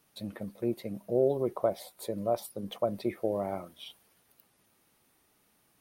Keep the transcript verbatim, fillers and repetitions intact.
in completing all requests in less than twenty-four hours.